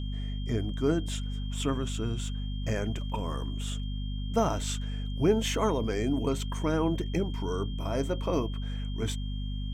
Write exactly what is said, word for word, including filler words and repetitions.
in goods, services, and arms. Thus, when Charlemagne was crowned emperor by the Pope,